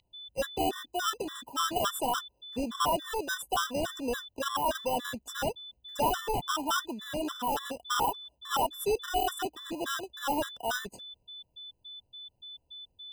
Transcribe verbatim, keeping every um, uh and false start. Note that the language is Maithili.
विद्यार्थी दस्तावेज में यहाँ वर्णित है चाहे अहाँक भेल है आ आपसी विवरण कहत अछि।